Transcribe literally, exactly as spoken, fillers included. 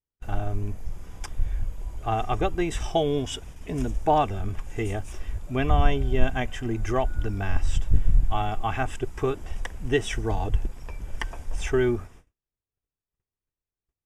Um, uh, I've got these holes in the bottom here. When I uh, actually drop the mast, uh, I have to put this rod through